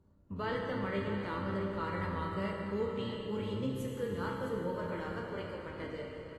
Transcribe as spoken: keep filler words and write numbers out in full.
பலத்த மழையின் தாமதம் காரணமாக போட்டி ஒரு இன்னிங்ஸுக்கு நாற்பது ஓவர்களாக குறைக்கப்பட்டது.